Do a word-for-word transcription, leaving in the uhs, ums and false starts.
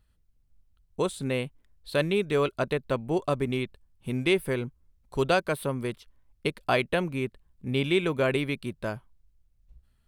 ਉਸ ਨੇ ਸੰਨੀ ਦਿਓਲ ਅਤੇ ਤੱਬੂ ਅਭਿਨੀਤ ਹਿੰਦੀ ਫ਼ਿਲਮ ਖੁਦਾ ਕਸਮ ਵਿੱਚ ਇੱਕ ਆਈਟਮ ਗੀਤ ਨੀਲੀ ਲੁਗਾੜੀ ਵੀ ਕੀਤਾ।